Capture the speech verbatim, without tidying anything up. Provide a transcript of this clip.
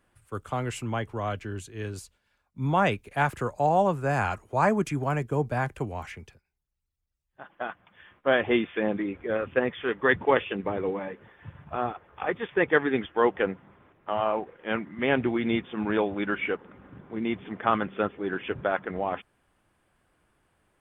for Congressman Mike Rogers is, Mike, after all of that, why would you want to go back to Washington? Right. Hey, Sandy, uh, thanks for a great question, by the way. Uh, I just think everything's broken, uh, and man, do we need some real leadership. We need some common sense leadership back in Washington.